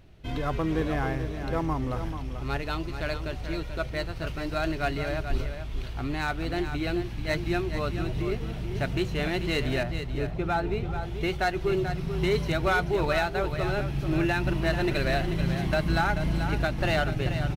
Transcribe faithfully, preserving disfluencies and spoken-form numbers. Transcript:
ज्ञापन देने आए हैं, क्या मामला? हमारे गांव की सड़क कच्ची है, उसका पैसा सरपंच द्वारा निकाल लिया गया। हमने आवेदन डीएम एसडीएम को छब्बीस छह में दे दिया है। उसके बाद भी तेईस तारीख को तेईस छह को आपको हो गया था, उसका मतलब मूल्यांकन पैसा निकल गया दस लाख इकहत्तर हजार रुपये।